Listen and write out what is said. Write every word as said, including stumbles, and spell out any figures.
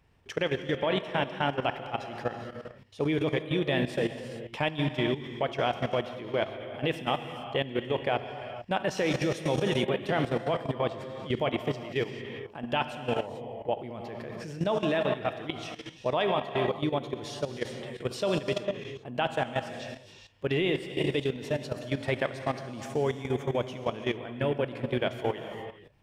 which whatever, your body can't handle that capacity curve. So we would look at you then and say, can you do what you're asking your body to do well? And if not, then we would look at not necessarily just mobility, but in terms of what can your body, your body physically do. And that's more what we want to, because there's no level you have to reach. What I want to do, what you want to do is so different. So it's so individual, and that's our message. But it is individual in the sense of you take that responsibility for you, for what you want to do, and nobody can do that for you.